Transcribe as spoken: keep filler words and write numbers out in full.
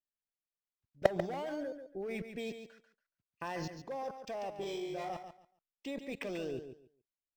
The one we pick has got to be the typical